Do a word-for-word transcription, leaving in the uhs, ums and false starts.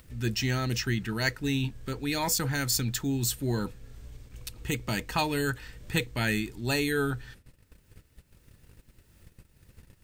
the geometry directly, but we also have some tools for pick by color, pick by layer,